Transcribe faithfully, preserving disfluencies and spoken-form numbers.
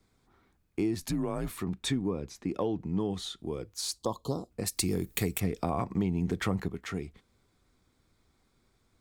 is derived from two words. The Old Norse word stokkr, S T O K K R, meaning the trunk of a tree.